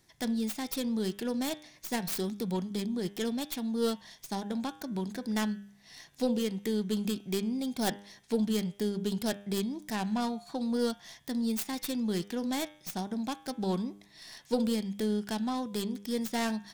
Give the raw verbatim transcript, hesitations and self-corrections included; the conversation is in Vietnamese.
Tầm nhìn xa trên mười ki lô mét, giảm xuống từ bốn đến mười ki lô mét trong mưa, gió Đông Bắc cấp bốn, cấp năm. Vùng biển từ Bình Định đến Ninh Thuận, vùng biển từ Bình Thuận đến Cà Mau không mưa, tầm nhìn xa trên mười ki lô mét, gió Đông Bắc cấp bốn. Vùng biển từ Cà Mau đến Kiên Giang,